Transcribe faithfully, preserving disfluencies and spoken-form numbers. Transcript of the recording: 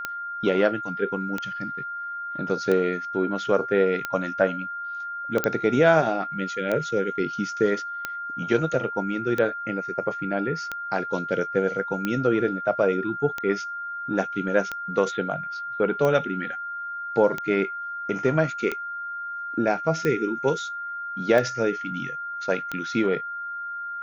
y allá me encontré con mucha gente. Entonces tuvimos suerte con el timing. Lo que te quería mencionar sobre lo que dijiste es, yo no te recomiendo ir a- en las etapas finales, al contrario, te recomiendo ir en la etapa de grupos, que es las primeras dos semanas, sobre todo la primera, porque el tema es que la fase de grupos ya está definida. O sea, inclusive